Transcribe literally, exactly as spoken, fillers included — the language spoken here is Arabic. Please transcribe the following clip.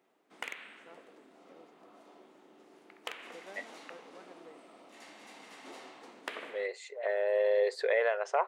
ماشي. آه سؤال انا صح؟